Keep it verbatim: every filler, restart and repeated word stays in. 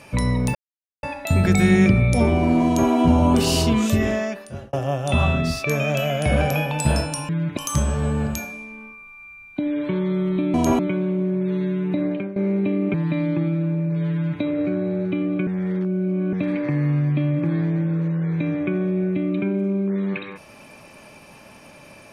Gdy uśmiecha się.